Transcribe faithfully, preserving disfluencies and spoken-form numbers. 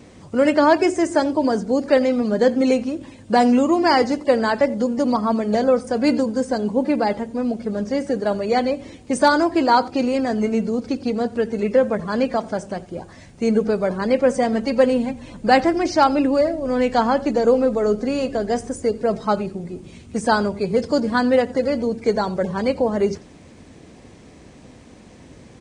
उन्होंने कहा कि इससे संघ को मजबूत करने में मदद मिलेगी। बेंगलुरु में आयोजित कर्नाटक दुग्ध महामंडल और सभी दुग्ध संघों की बैठक में मुख्यमंत्री सिद्धरामैया ने किसानों के लाभ के लिए नंदिनी दूध की कीमत प्रति लीटर बढ़ाने का फैसला किया। तीन रुपए बढ़ाने पर सहमति बनी है। बैठक में शामिल हुए उन्होंने कहा कि दरों में बढ़ोतरी एक अगस्त से प्रभावी होगी। किसानों के हित को ध्यान में रखते हुए दूध के दाम बढ़ाने को हरी